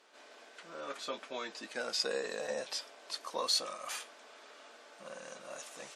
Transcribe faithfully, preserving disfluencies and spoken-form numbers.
Well, at some point you kind of say, eh, it's, it's close enough. And I think